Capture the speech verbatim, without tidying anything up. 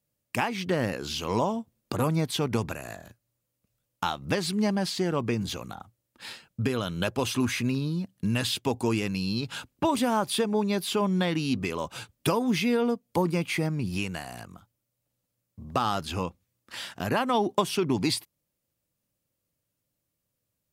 Každé zlo pro něco dobré. A vezměme si Robinsona. Byl neposlušný, nespokojený, pořád se mu něco nelíbilo, toužil po něčem jiném. Bác ho. Ranou osudu vystřelil